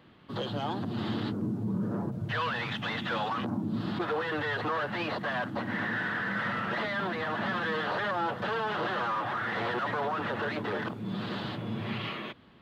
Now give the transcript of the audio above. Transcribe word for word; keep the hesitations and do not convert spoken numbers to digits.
Now? Fuel headings, please, two oh one. The wind is northeast at ten, the altimeter is zero two zero, and your number one for thirty-two.